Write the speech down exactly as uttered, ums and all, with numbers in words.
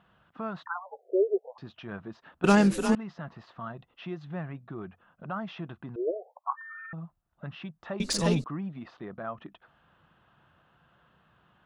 First, Missus Jervis, but I am fully satisfied she is very good, and I should have been... And she takes on grievously about it.